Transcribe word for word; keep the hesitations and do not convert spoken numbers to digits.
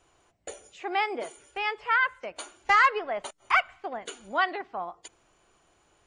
Tremendous, fantastic, fabulous, excellent, wonderful.